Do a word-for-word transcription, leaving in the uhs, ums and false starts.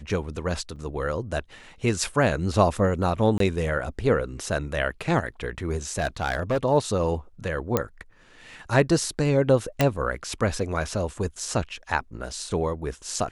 over the rest of the world that his friends offer not only their appearance and their character to his satire, but also their work. I despaired of ever expressing myself with such aptness or with such